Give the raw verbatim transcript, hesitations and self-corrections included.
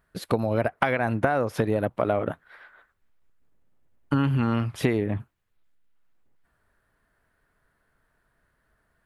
Es como agra- agrandado sería la palabra. Ujú, sí.